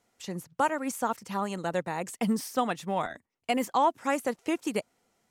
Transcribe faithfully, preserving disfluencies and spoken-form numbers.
buttery soft Italian leather bags, and so much more. And is all priced at fifty to